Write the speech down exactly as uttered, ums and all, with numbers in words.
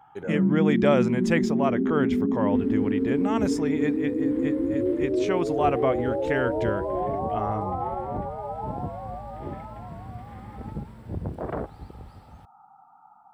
It really does, and it takes a lot of courage for Carl to do what he did. And honestly, it it it it, it shows a lot about your character. Um,